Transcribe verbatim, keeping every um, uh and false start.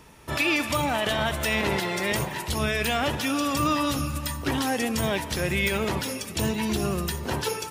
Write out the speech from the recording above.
की बारातें ओए राजू प्यार ना करियो डरियो